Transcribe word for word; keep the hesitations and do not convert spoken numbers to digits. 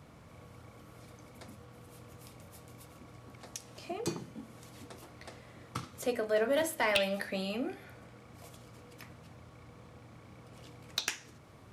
Okay. Take a little bit of styling cream.